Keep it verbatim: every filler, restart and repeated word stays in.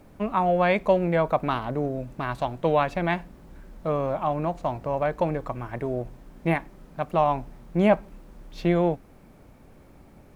เอาไว้กรงเดียวกับหมาดูหมาสองตัวใช่ไหมเออเอานกสองตัวไว้กรงเดียวกับหมาดูเนี่ยรับรองเงียบชิล